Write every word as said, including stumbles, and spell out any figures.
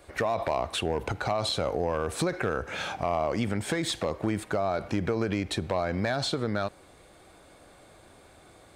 Dropbox or Picasa or Flickr, uh, even Facebook, we've got the ability to buy massive amounts